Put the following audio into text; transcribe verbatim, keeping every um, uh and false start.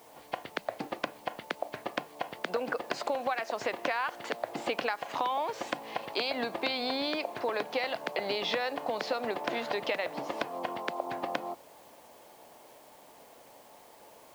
Donc ce qu'on voit là sur cette carte, c'est que la France est le pays pour lequel les jeunes consomment le plus de cannabis.